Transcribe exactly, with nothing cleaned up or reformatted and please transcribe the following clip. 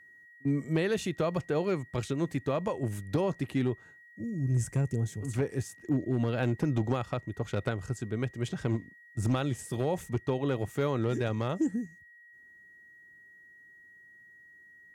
מאלה שהיא טועה בתיאוריה ופרשנות היא טועה בעובדות, היא כאילו... הוא נזכרתי משהו. והוא מראה, אני אתן דוגמה אחת מתוך שעתיים וחצי, באמת, אם יש לכם זמן לשרוף בתור לרופא או אני לא יודע מה,